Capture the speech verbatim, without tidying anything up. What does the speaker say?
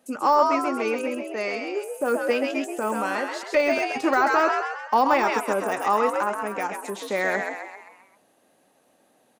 and all these amazing things. So thank you so much. Babe, to wrap up all my episodes, I always ask my guests to share